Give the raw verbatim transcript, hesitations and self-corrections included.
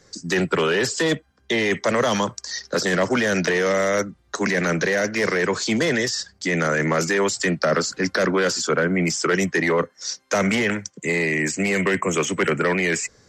Dentro de este eh, panorama, la señora Julia Andrea, Juliana Andrea Guerrero Jiménez, quien además de ostentar el cargo de asesora del ministro del Interior, también eh, es miembro del Consejo Superior de la Universidad